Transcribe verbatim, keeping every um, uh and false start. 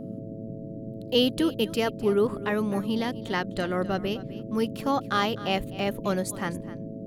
এইটো এতিয়া পুৰুষ আৰু মহিলা ক্লাব দলৰ বাবে মুখ্য আই এফ এফ অনুষ্ঠান।